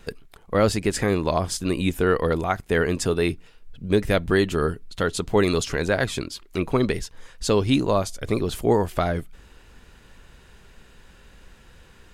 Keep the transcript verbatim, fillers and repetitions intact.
or else it gets kind of lost in the ether or locked there until they make that bridge or start supporting those transactions in Coinbase. So he lost, I think it was four or five